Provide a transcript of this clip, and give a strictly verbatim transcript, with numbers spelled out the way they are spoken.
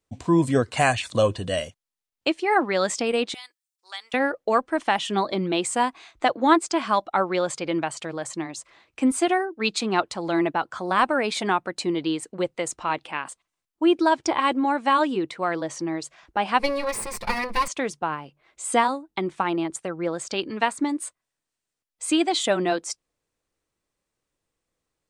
improve your cash flow today. If you're a real estate agent, lender, or professional in Mesa that wants to help our real estate investor listeners, consider reaching out to learn about collaboration opportunities with this podcast. We'd love to add more value to our listeners by having you assist our investors buy, sell, and finance their real estate investments. See the show notes